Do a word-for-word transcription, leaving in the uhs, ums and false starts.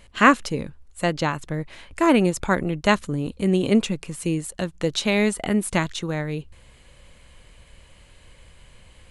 Have to, said Jasper, guiding his partner deftly in the intricacies of the chairs and statuary.